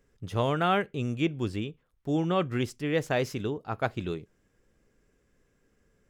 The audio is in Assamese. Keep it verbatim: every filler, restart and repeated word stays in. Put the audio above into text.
ঝৰ্ণাৰ ইংগিত বুজি পূৰ্ণ দৃষ্টিৰে চাইছিলোঁ আকাশীলৈ